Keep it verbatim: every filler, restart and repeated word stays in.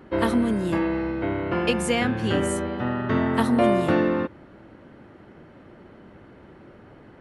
Harmonier. Exam piece. Harmonier.